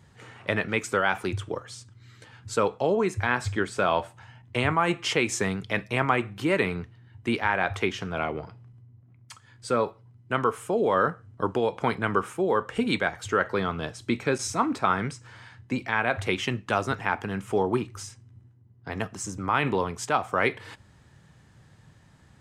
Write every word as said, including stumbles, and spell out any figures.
and it makes their athletes worse. So always ask yourself, am I chasing and am I getting the adaptation that I want? So number four, or bullet point number four, piggybacks directly on this, because sometimes the adaptation doesn't happen in four weeks. I know this is mind-blowing stuff, right?